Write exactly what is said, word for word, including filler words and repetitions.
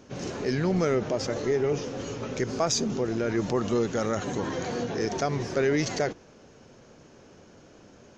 El número de pasajeros que pasen por el aeropuerto de Carrasco están previstas